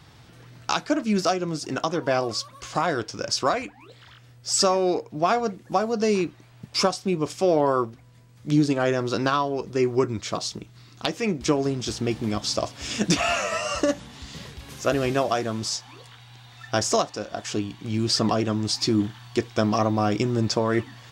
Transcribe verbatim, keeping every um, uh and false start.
I could have used items in other battles prior to this, right? So why would why would they trust me before using items and now they wouldn't trust me? I think Jolene's just making up stuff. So anyway, no items. I still have to actually use some items to get them out of my inventory.